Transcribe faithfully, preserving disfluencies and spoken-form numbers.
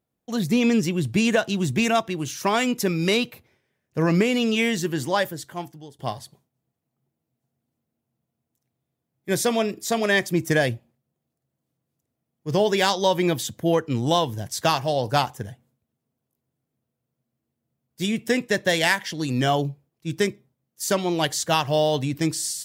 his demons. He was beat up. He was beat up. He was trying to make the remaining years of his life as comfortable as possible. You know, someone someone asked me today, with all the outloving of support and love that Scott Hall got today, do you think that they actually know? Do you think someone like Scott Hall, do you think